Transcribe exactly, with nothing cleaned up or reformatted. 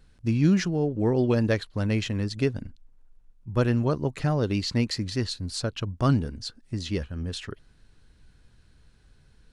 The usual whirlwind explanation is given, but in what locality snakes exist in such abundance is yet a mystery.